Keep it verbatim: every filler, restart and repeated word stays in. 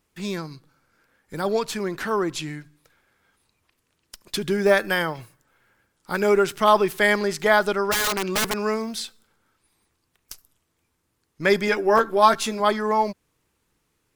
Him. And I want to encourage you to do that now. I know there's probably families gathered around in living rooms, maybe at work watching while you're on